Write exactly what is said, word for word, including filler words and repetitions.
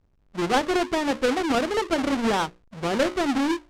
விவாகரத்தான பொண்ண மறுமணம் பண்றீங்களா? பலோ தம்பி.